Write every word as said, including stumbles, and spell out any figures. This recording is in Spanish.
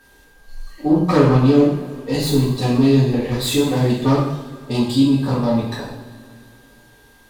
Un carbanión es un intermedio de reacción habitual en química orgánica.